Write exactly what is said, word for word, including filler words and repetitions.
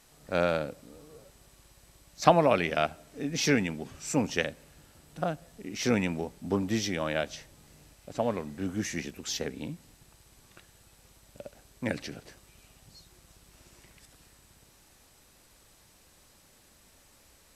사물알이야 싫으님고 송제 다 싫으님고 뭔지지 영야지 사물로 누구시지 독세비 낼지라도